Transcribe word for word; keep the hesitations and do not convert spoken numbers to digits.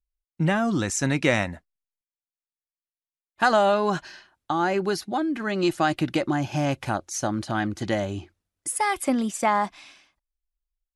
Now listen again. Hello. I was wondering if I could get my hair cut sometime today. Certainly, sir.